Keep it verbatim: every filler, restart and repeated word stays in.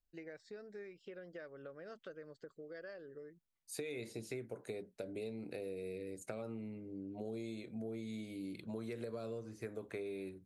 obligación te dijeron ya, por lo menos tratemos de jugar algo. Sí, sí, sí, porque también eh, estaban muy, muy, muy elevados diciendo que